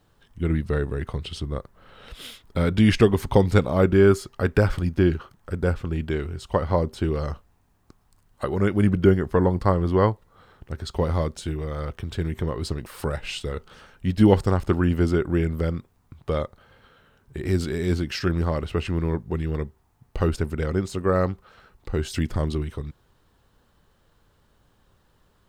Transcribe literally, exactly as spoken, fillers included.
You got to be very, very conscious of that. Uh, do you struggle for content ideas? I definitely do. I definitely do. It's quite hard to, uh, like when, when you've been doing it for a long time as well, like it's quite hard to uh, continually come up with something fresh. So you do often have to revisit, reinvent, but it is it is extremely hard, especially when when you want to post every day on Instagram, post three times a week on.